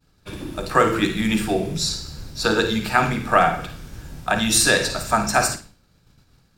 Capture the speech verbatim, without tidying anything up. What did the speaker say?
appropriate uniforms so that you can be proud and you set a fantastic